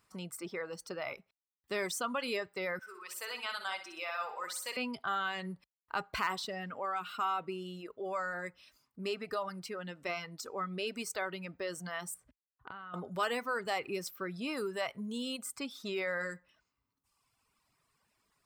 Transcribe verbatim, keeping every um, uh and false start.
needs to hear this today. There's somebody out there who is sitting on an idea or sitting on a passion or a hobby, or maybe going to an event, or maybe starting a business, um, whatever that is for you, that needs to hear